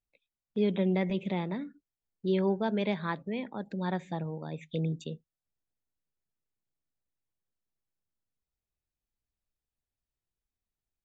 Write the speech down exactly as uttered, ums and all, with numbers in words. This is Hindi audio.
ये जो डंडा दिख रहा है ना, ये होगा मेरे हाथ में और तुम्हारा सर होगा इसके नीचे।